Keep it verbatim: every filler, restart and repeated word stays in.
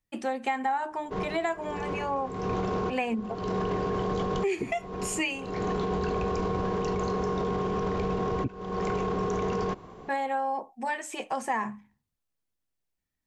el que andaba con, que él era como medio lento. Sí, pero bueno, sí, o sea,